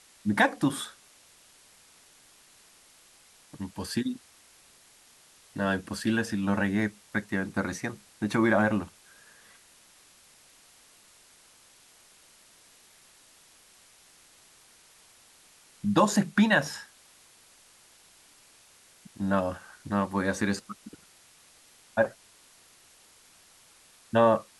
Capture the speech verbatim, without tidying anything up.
¿Mi cactus? Imposible. No, imposible si lo regué prácticamente recién. De hecho, voy a ir a verlo. ¿Dos espinas? No, no voy a hacer eso. A ver, no.